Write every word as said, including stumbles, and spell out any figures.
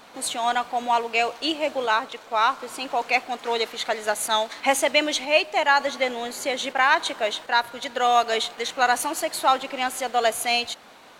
Funciona como um aluguel irregular de quartos, sem qualquer controle e fiscalização. Recebemos reiteradas denúncias de práticas, tráfico de drogas, de exploração sexual de crianças e adolescentes.